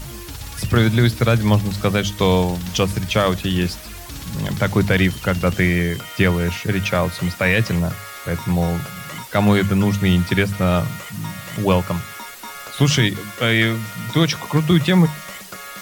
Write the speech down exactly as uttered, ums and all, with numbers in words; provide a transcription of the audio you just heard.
Справедливости ради можно сказать, что в Just Reach Out есть такой тариф, когда ты делаешь Reach Out самостоятельно, поэтому кому это нужно и интересно, welcome. Слушай, ты очень крутую тему